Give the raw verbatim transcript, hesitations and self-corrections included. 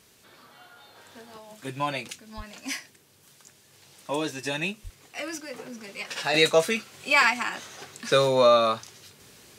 Hello. Good morning. Good morning. How was the journey? It was good. It was good. Yeah. Had your coffee? Yeah, I had. So, uh,